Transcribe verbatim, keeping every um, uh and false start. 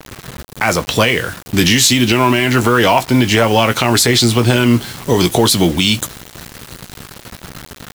as a player? Did you see the general manager very often? Did you have a lot of conversations with him over the course of a week?